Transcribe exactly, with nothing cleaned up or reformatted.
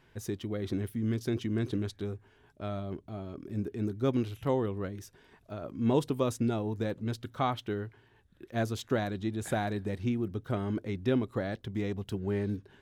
a situation. If you since you mentioned Mister Uh, uh, in the in the gubernatorial race, uh, most of us know that Mister Koster, as a strategy, decided that he would become a Democrat to be able to win